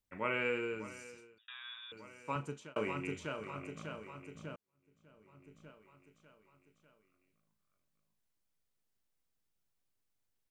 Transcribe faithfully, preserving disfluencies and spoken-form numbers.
And what is Fonticelli? Fonticelli. Fonticelli. Fonticelli.